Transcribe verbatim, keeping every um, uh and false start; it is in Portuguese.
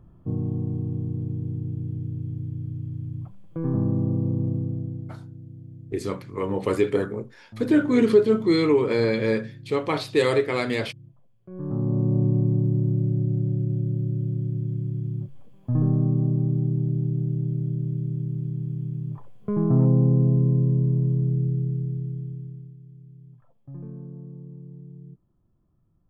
Eles vão, vão fazer pergunta. Foi tranquilo, foi tranquilo. É, é, tinha uma parte teórica lá, me